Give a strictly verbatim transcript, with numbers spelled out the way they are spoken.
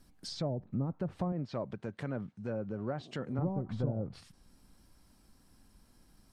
salt, not the fine salt, but the kind of the the restaurant, not rock the, salt. The,